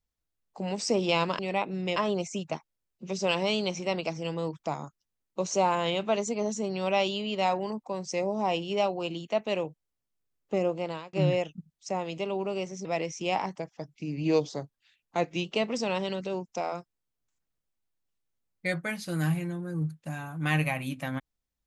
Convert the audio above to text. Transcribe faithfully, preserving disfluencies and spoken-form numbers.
¿Cómo se llama? Señora, me... ah, Inesita. El personaje de Inesita a mí casi no me gustaba. O sea, a mí me parece que esa señora Ivy da unos consejos ahí de abuelita, pero, pero que nada que ver. O sea, a mí te lo juro que esa se parecía hasta fastidiosa. ¿A ti qué personaje no te gustaba? ¿Qué personaje no me gusta? Margarita.